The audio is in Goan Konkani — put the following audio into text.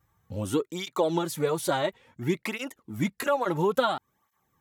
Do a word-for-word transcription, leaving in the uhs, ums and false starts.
म्हजो ई कॉमर्स वेवसाय विक्रींत विक्रम अणभवता.